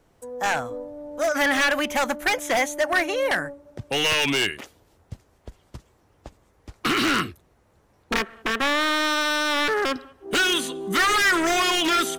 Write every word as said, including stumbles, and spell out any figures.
Oh. Well, then how do we tell the princess that we're here? Allow me. His very royalness,